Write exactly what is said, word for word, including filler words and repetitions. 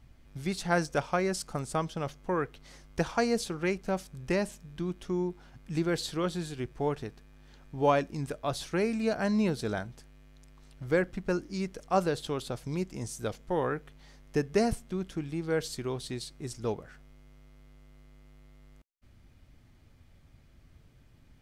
which has the highest consumption of pork, the highest rate of death due to liver cirrhosis reported, while in the Australia and New Zealand, where people eat other sorts of meat instead of pork, the death due to liver cirrhosis is lower.